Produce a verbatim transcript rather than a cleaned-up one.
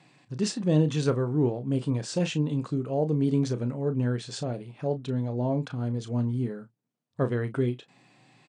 The disadvantages of a rule making a session include all the meetings of an ordinary society held during a long time as one year are very great.